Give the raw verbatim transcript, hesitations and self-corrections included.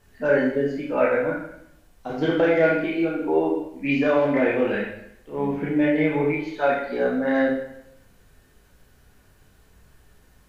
Residency card है ना, Azerbaijan के लिए उनको वीज़ा ऑन अराइवल है। तो फिर मैंने वही स्टार्ट किया मैं।